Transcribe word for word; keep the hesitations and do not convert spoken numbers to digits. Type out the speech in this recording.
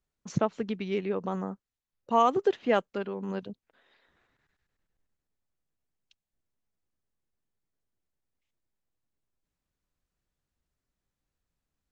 Masraflı gibi geliyor bana. Pahalıdır fiyatları onların.